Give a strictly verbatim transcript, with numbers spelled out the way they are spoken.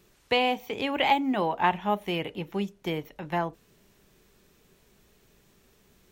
Beth yw'r enw a rhoddir i fwydydd fel